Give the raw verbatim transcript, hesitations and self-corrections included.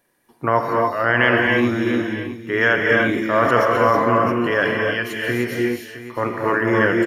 Noch einen Hiwi, der die Kaderfragen der E S P kontrolliert.